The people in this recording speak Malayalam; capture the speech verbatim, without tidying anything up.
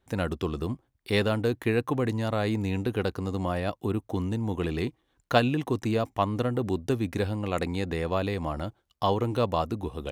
ത്തിനടുത്തുള്ളതും ഏതാണ്ട് കിഴക്കുപടിഞ്ഞാറായി നീണ്ടുകിടക്കുന്നതുമായ ഒരു കുന്നിൻമുകളിലെ കല്ലിൽ കൊത്തിയ പന്ത്രണ്ട് ബുദ്ധവിഗ്രഹങ്ങളടങ്ങിയ ദേവാലയമാണ് ഔറംഗബാദ് ഗുഹകൾ.